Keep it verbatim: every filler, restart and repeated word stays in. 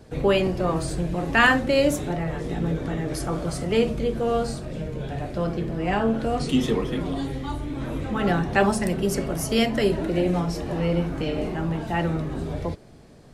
Cuentos importantes para, para los autos eléctricos, para todo tipo de autos. quince por ciento. Bueno, estamos en el quince por ciento y esperemos poder este, aumentar un poco.